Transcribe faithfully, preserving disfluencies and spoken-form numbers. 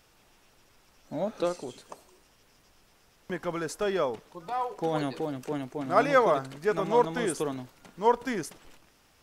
Вот так вот. Мика, стоял. Куда понял, понял, понял, понял. Налево, где-то норд-ист. Норд-ист.